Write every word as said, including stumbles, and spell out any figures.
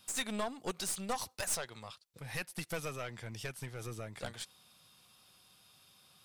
hast du genommen und es noch besser gemacht. Hätte es nicht besser sagen können. Ich hätte es nicht besser sagen können. Dankeschön.